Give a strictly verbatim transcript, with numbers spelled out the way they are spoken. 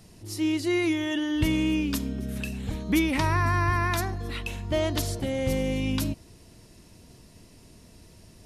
It's easier to leave behind than to stay.